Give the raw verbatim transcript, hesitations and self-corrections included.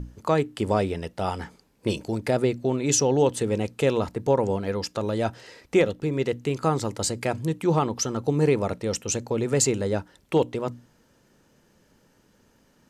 Kaikki vaiennetaan, niin kuin kävi, kun iso luotsivene kellahti Porvoon edustalla ja tiedot pimitettiin kansalta sekä nyt juhannuksena, kun merivartiosto sekoili vesillä ja tuottivat